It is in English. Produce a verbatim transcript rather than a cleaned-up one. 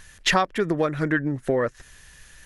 Chapter the one hundred fourth.